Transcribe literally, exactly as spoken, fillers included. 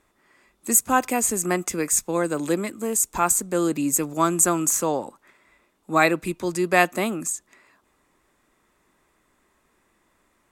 This podcast is meant to explore the limitless possibilities of one's own soul. Why do people do bad things?